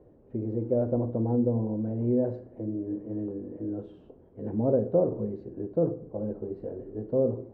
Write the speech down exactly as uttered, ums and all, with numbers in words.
Fíjese que ahora estamos tomando medidas en, en, el, en, los, en las moras de todos los juicios, de todos los poderes judiciales, de todos los